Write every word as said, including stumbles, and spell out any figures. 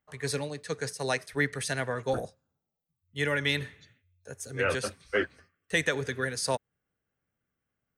because it only took us to like three percent of our goal. You know what I mean? That's, I mean, yeah, just take that with a grain of salt.